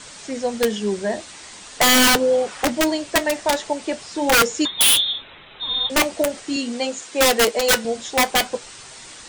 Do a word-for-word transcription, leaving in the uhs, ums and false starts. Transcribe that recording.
precisam de ajuda. Um, o bullying também faz com que a pessoa se não confie nem sequer em adultos, lá está,